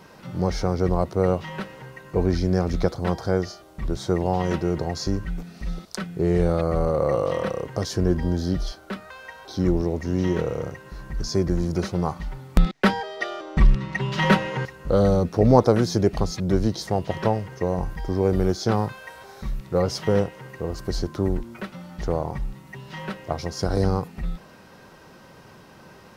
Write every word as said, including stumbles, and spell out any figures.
Moi, je suis un jeune rappeur originaire du quatre-vingt-treize, de Sevran et de Drancy, et euh, passionné de musique, qui aujourd'hui euh, essaye de vivre de son art. Euh, pour moi, tu as vu, c'est des principes de vie qui sont importants, tu vois. Toujours aimer les siens, le respect, le respect c'est tout, tu vois. L'argent c'est rien.